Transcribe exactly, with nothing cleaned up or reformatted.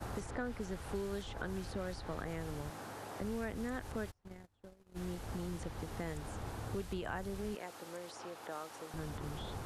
The skunk is a foolish, unresourceful animal, and were it not for its natural, unique means of defense, would be utterly at the mercy of dogs and hunters.